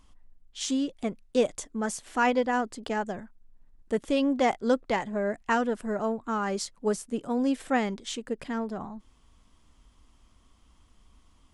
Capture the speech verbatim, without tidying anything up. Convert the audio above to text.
She and it must fight it out together. The thing that looked at her out of her own eyes was the only friend she could count on.